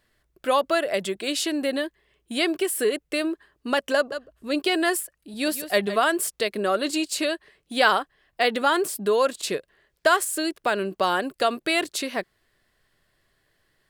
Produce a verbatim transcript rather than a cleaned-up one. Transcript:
Proper education دِنہٕ ییٚمہِ کہِ سۭتۍ تِم مطلب وٕنکٮ۪نس یُس اٮ۪ڈوانس ٹٮ۪کنالوجی چھِ یا اٮ۪ڈوانس دور چھِ تس سۭتۍ پنُن پان کمپیر چھِ ہٮ۪کان۔